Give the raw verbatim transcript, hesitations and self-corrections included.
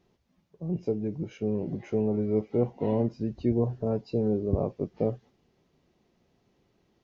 Bansabye gucunga les affaires courantes z'ikigo, nta cyemezo nafata.